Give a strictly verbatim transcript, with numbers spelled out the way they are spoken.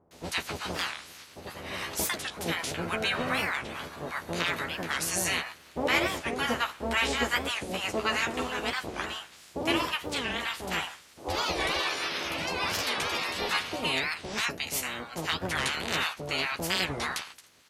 Central would be rare where poverty crosses in. That is because of the pressures that they face because they don't have enough money. They don't have enough time. But here, happy sounds help drown out the outside world.